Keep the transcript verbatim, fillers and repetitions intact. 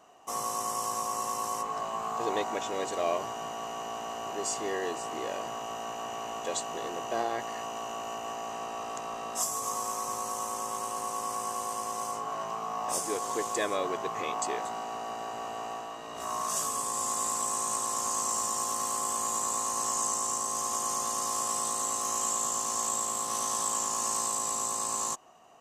Doesn't make much noise at all. This here is the uh, adjustment in the back. I'll do a quick demo with the paint too.